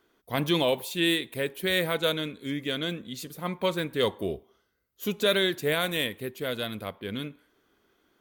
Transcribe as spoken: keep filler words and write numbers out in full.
관중 없이 개최하자는 의견은 이십삼 퍼센트였고 숫자를 제한해 개최하자는 답변은